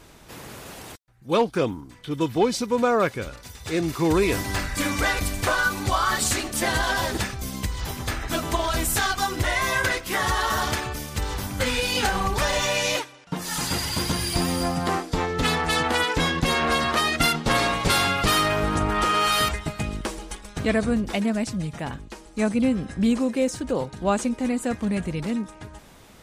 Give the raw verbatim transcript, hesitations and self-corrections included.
Welcome to the Voice of America in Korean. Direct from Washington, the Voice of America, V O A. 여러분 안녕하십니까? 여기는 미국의 수도 워싱턴에서 보내드리는